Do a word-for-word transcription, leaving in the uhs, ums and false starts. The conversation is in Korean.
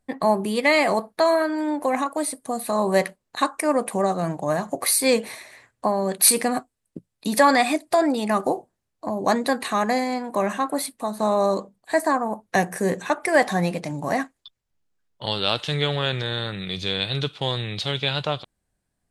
어, 미래에 어떤 걸 하고 싶어서 왜 학교로 돌아간 거야? 혹시, 어, 지금 이전에 했던 일하고, 어, 완전 다른 걸 하고 싶어서 회사로, 아, 그 학교에 다니게 된 거야? 어, 나 같은 경우에는 이제 핸드폰 설계하다가